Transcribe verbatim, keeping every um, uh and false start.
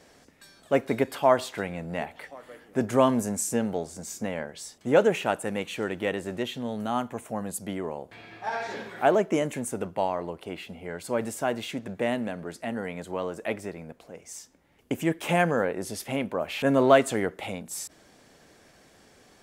like the guitar string and neck, the drums and cymbals and snares. The other shots I make sure to get is additional non-performance B-roll. I like the entrance of the bar location here, so I decide to shoot the band members entering as well as exiting the place. If your camera is a paintbrush, then the lights are your paints.